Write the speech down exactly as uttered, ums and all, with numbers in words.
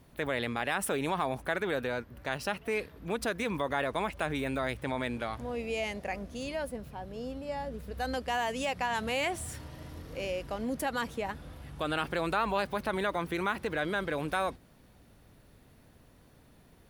por el embarazo, vinimos a buscarte, pero te callaste mucho tiempo, Caro. ¿Cómo estás viviendo este momento? Muy bien, tranquilos, en familia, disfrutando cada día, cada mes, eh, con mucha magia. Cuando nos preguntaban, vos después también lo confirmaste, pero a mí me han preguntado